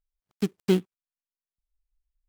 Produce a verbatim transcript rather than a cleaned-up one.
Тип-тип.